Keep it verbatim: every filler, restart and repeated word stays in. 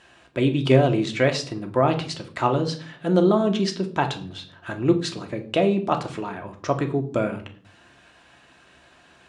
Baby girl is dressed in the brightest of colors and the largest of patterns and looks like a gay butterfly or tropical bird.